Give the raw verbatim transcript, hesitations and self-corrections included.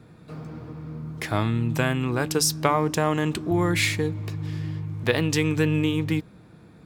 Come then, let us bow down and worship, bending the knee before